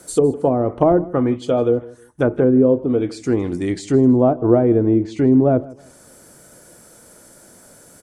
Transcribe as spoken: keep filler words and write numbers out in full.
so far apart from each other that they're the ultimate extremes, the extreme right and the extreme left.